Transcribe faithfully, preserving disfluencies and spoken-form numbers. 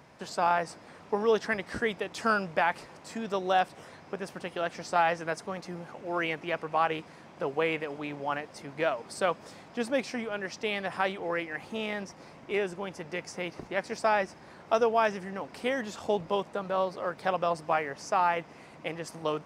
exercise, we're really trying to create that turn back to the left with this particular exercise, and that's going to orient the upper body the way that we want it to go. So just make sure you understand that how you orient your hands is going to dictate the exercise. Otherwise, if you don't care, just hold both dumbbells or kettlebells by your side and just load